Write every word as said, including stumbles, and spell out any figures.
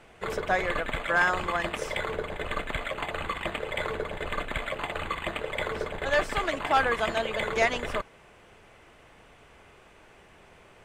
I'm so tired of the brown ones. But there's so many colors I'm not even getting, so